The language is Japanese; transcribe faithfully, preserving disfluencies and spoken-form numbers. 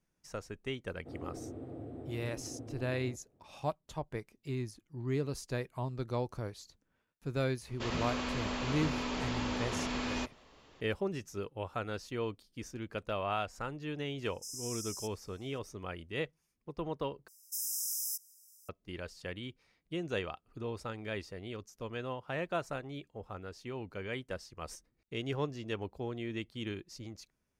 させていただきます。Yes, today's hot topic is real estate on the Gold Coast for those who would like to live and invest there. えー、本日お話をお聞きする方はさんじゅうねん以上ゴールドコーストにお住まいで、もともとっていらっしゃり、現在は不動産会社にお勤めの早川さんにお話をお伺いいたします。えー、日本人でも購入できる新築